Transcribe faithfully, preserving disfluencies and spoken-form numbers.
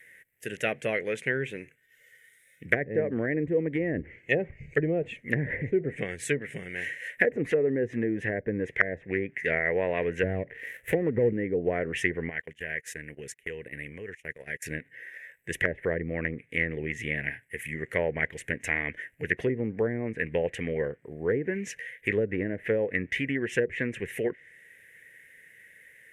to the Top Talk listeners. And backed and, up and ran into them again. Yeah, pretty much. Super fun, super fun, man. Had some Southern Miss news happen this past week uh, while I was out. Former Golden Eagle wide receiver Michael Jackson was killed in a motorcycle accident this past Friday morning in Louisiana. If you recall, Michael spent time with the Cleveland Browns and Baltimore Ravens. He led the N F L in T D receptions with four.